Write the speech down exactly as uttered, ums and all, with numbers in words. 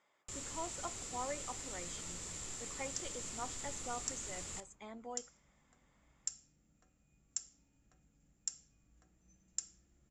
Because of quarry operations, the crater is not as well preserved as Amboy.